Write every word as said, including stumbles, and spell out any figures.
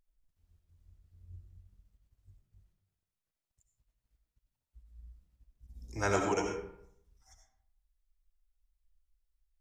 Una locura.